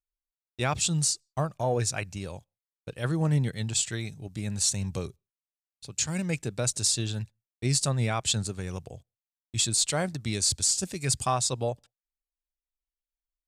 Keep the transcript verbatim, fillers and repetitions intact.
The options aren't always ideal, but everyone in your industry will be in the same boat. So try to make the best decision based on the options available. You should strive to be as specific as possible